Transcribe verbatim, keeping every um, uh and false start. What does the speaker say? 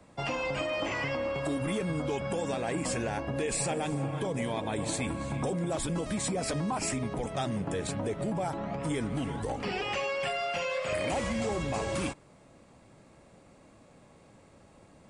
Cubriendo toda la isla de San Antonio a Maicí, con las noticias más importantes de Cuba y el mundo. Radio Maicí.